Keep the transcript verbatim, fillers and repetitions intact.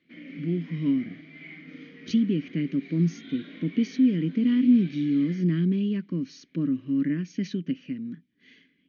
Bůh hor. Příběh této pomsty popisuje literární dílo známé jako Spor hora se Sutechem.